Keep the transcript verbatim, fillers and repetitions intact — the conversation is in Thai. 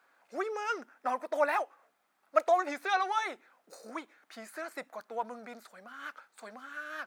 หุ้ยมึงนอนกูโตแล้วมันโตเป็นผีเสื้อแล้วเว้ยโอ้ยผีเสื้อสิบกว่าตัวมึงบินสวยมากสวยมาก